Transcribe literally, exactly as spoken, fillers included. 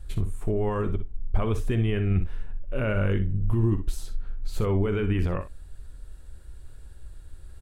for the Palestinian uh, groups. So whether these are